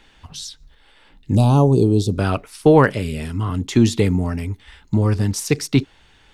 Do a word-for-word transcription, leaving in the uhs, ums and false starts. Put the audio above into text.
Now it was about four a.m. on Tuesday morning, more than sixty